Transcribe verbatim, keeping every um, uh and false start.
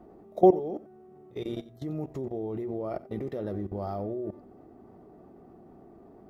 kolo egimutubuulibwa ne lutalabibwawo.